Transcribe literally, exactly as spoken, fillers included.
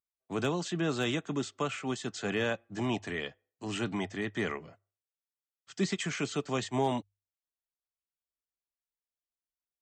выдавал себя за якобы спасшегося царя Дмитрия, Лжедмитрия Первого. В тысяча шестьсот восьмом